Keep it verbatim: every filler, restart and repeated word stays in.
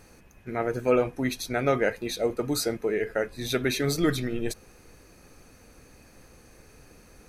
Nawet wolę pójść na nogach, niż autobusem pojechać, żeby się z ludźmi nie...